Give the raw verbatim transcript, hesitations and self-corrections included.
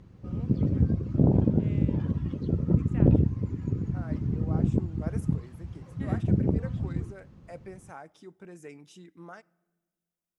Ai, eu acho várias coisas aqui. Eu acho que a primeira coisa é pensar que o presente mais